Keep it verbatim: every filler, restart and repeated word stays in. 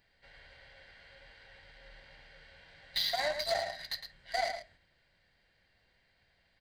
Sharp left, then.